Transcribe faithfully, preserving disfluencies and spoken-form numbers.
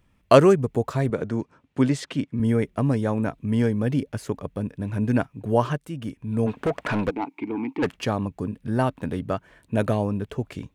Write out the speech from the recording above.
ꯑꯔꯣꯏꯕ ꯄꯣꯛꯈꯥꯏꯕ ꯑꯗꯨ ꯄꯨꯂꯤꯁꯀꯤ ꯃꯤꯑꯣꯏ ꯑꯃ ꯌꯥꯎꯅ ꯃꯤꯑꯣꯏ ꯃꯔꯤ ꯑꯁꯣꯛ ꯑꯄꯟ ꯅꯪꯍꯟꯗꯨꯅ ꯒꯨꯋꯥꯍꯥꯇꯤꯒꯤ ꯅꯣꯡꯄꯣꯛ ꯊꯪꯕꯗ ꯀꯤꯂꯣꯃꯤꯇꯔ ꯆꯥꯝꯃ ꯀꯨꯟ ꯂꯥꯞꯅ ꯂꯩꯕ ꯅꯥꯒꯥꯎꯟꯗ ꯊꯣꯛꯈꯤ꯫